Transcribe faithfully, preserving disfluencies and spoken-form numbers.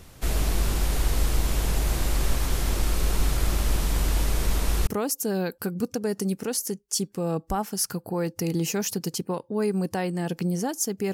Просто, как будто бы это не просто, типа, пафос какой-то или еще что-то, типа, ой, мы тайная организация,